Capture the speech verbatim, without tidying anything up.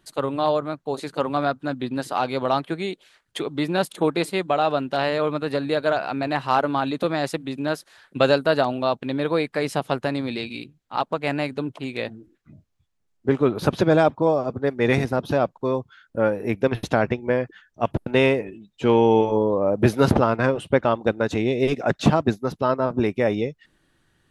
करूंगा और मैं कोशिश करूंगा मैं अपना बिजनेस आगे बढ़ाऊं, क्योंकि बिजनेस छोटे से बड़ा बनता है और मतलब जल्दी अगर मैंने हार मान ली तो मैं ऐसे बिजनेस बदलता जाऊंगा अपने, मेरे को एक कहीं सफलता नहीं मिलेगी। आपका कहना एकदम ठीक है। बिल्कुल। सबसे पहले आपको अपने, मेरे हिसाब से आपको अ, एकदम स्टार्टिंग में अपने जो बिजनेस प्लान है उस पर काम करना चाहिए। एक अच्छा बिजनेस प्लान आप लेके आइए।